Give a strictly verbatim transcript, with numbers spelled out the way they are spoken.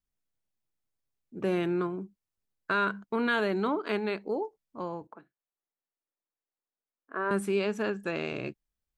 De no. Ah, una de nu, N U o cuál. Ah, sí, esa es de